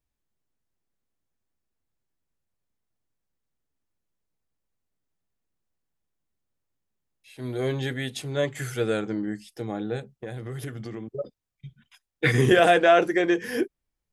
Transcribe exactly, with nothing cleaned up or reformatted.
Şimdi önce bir içimden küfrederdim büyük ihtimalle. Yani böyle bir durumda. Yani artık hani